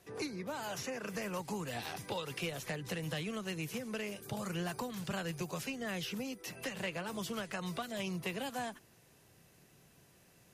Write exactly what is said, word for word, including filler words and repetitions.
Y va a ser de locura, porque hasta el treinta y uno de diciembre, por la compra de tu cocina Schmidt, te regalamos una campana integrada